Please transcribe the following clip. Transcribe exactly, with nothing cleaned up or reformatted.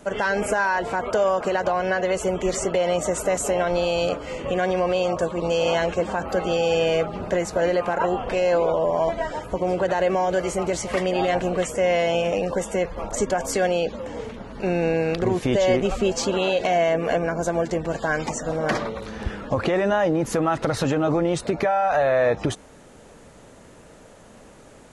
L'importanza al fatto che la donna deve sentirsi bene in se stessa in ogni, in ogni momento, quindi anche il fatto di predisporre delle parrucche o, o comunque dare modo di sentirsi femminili anche in queste, in queste situazioni mh, brutte, difficili, difficili è, è una cosa molto importante secondo me. Ok Elena, inizia un'altra stagione agonistica. Eh, tu